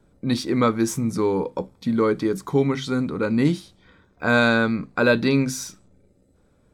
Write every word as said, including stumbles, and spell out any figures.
nicht immer wissen, so ob die Leute jetzt komisch sind oder nicht. Ähm, allerdings